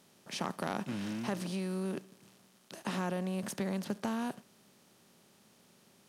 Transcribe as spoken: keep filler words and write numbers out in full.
chakra. Mm-hmm. Have you had any experience with that?